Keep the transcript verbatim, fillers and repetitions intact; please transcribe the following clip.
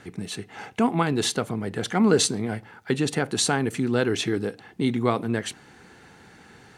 And they say, don't mind this stuff on my desk. I'm listening. I, I just have to sign a few letters here that need to go out in the next